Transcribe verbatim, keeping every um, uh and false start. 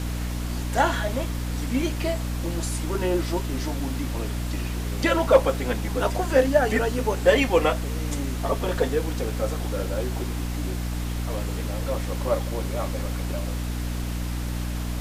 itahane ibike umusibone ejo ejo bundi je nukafate nka ndimba nakuveri yayo urayibona ndayibona ariko reka ngiye gutya bitaza kugaragara yuko abantu binanga bashobora kuba barakubonye yambaye bakagira ngo